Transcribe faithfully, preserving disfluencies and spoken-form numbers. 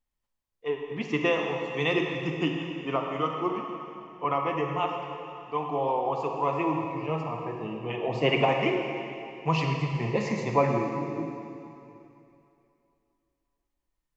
Et puis, c'était, on venait de quitter de la période Covid. On avait des masques. Donc, on, on se croisait aux urgences, en fait. Mais on s'est regardé. Moi, je me dis, mais est-ce que c'est pas le...